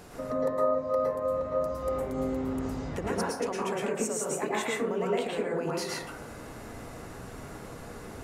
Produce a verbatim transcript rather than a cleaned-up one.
The mass spectrometer gives us the actual molecular weight